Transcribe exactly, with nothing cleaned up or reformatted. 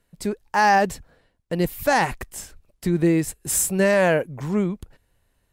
to add an effect to this snare group.